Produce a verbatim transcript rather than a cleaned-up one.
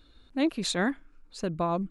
"Thank you, sir," said Bob.